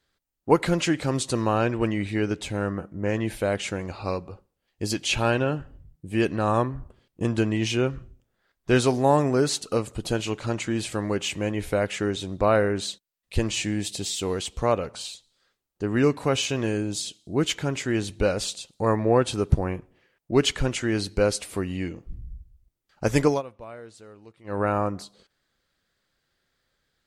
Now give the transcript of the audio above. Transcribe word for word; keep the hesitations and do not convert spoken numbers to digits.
What country comes to mind when you hear the term manufacturing hub? Is it China, Vietnam, Indonesia? There's a long list of potential countries from which manufacturers and buyers can choose to source products. The real question is, which country is best, or more to the point, which country is best for you? I think a lot of buyers are looking around